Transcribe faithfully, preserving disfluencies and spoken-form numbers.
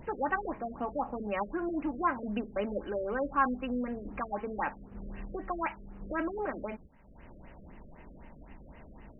รู้สึกว่าทั้งหมดตรงครบกว่าคนเนี้ยคือมีทุกอย่างบิดไปหมดเลยเว้ยความจริงมันกลายเป็นแบบคือกลายมันไม่เหมือนเป็น